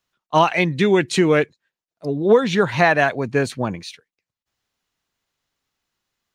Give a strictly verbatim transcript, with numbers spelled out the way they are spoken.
uh, and do it to it. Where's your head at with this winning streak?